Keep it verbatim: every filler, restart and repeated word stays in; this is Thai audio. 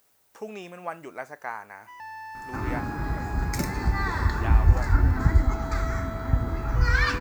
พรุ่งนี้มันวันหยุดราชการนะรู้ยังยาวด้วย